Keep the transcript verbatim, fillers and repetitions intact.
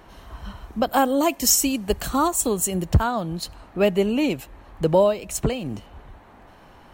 But I'd like to see the castles in the towns where they live, the boy explained.